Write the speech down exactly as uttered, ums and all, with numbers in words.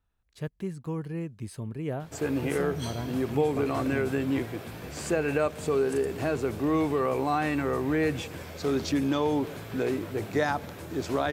ᱪᱷᱚᱛᱛᱤᱥᱜᱚᱲ ᱨᱮ ᱫᱤᱥᱚᱢ ᱨᱮᱭᱟᱜ set it up so that it has a groove or a line or a ridge so that you know the, the gap is right.